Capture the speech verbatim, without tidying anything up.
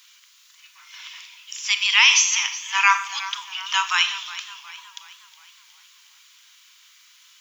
Собирайся на работу, давай.